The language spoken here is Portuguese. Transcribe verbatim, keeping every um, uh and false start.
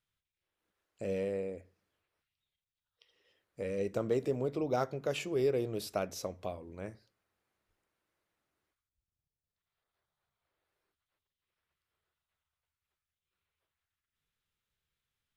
É, é, e também tem muito lugar com cachoeira aí no estado de São Paulo, né?